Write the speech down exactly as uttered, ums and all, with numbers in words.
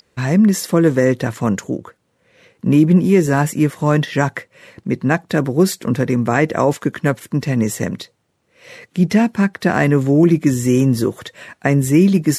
geheimnisvolle Welt davontrug. Neben ihr saß ihr Freund Jacques mit nackter Brust unter dem weit aufgeknöpften Tennishemd. Gita packte eine wohlige Sehnsucht, ein seliges